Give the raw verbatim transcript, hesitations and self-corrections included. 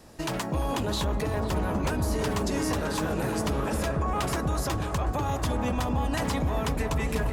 On a choqué, même si on dit c'est la jeunesse. Et c'est bon, c'est tout ça. Papa, tu be ma money, tu portes tes piques.